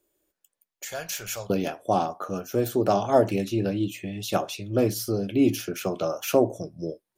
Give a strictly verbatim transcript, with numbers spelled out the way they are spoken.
全齿兽的演化可追溯到二叠纪的一群小型类似利齿兽的兽孔目。